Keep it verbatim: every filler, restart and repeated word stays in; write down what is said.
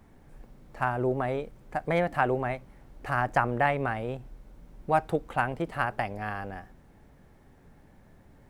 ทารู้ไหมไม่ใช่ทารู้ไหมทาจำได้ไหมว่าทุกครั้งที่ทาแต่งงานอ่ะ